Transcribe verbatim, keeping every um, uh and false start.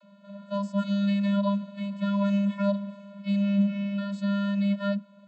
فصل لربك وانحر إن شانئك